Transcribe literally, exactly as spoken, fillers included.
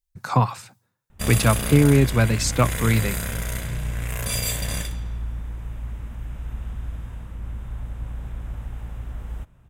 cough, which are periods where they stop breathing.